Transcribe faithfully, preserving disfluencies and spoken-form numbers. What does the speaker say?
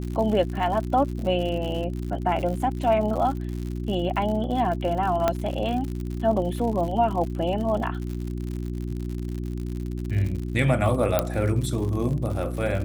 công việc khá là tốt về vận tải đường sắt cho em nữa. Thì anh nghĩ là cái nào nó sẽ theo đúng xu hướng và hợp với em hơn ạ? Ừ. Nếu mà nói gọi là theo đúng xu hướng và hợp với em